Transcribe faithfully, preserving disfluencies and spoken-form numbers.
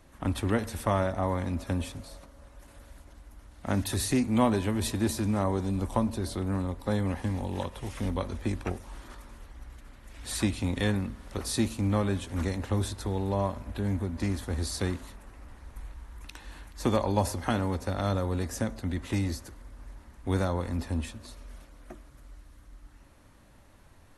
and to rectify our intentions. And to seek knowledge, obviously this is now within the context of Ibn al-Qayyim rahimahullah, talking about the people seeking ilm, but seeking knowledge and getting closer to Allah, doing good deeds for His sake, so that Allah subhanahu wa ta'ala will accept and be pleased with our intentions.